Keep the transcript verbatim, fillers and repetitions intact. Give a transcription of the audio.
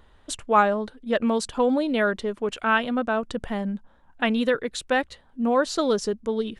Most wild, yet most homely narrative which I am about to pen, I neither expect nor solicit belief.